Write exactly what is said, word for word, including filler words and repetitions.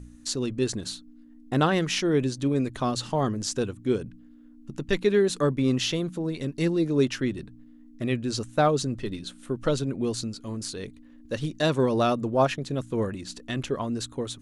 Silly business. And I am sure it is doing the cause harm instead of good. But the picketers are being shamefully and illegally treated, and it is a thousand pities, for President Wilson's own sake, that he ever allowed the Washington authorities to enter on this course of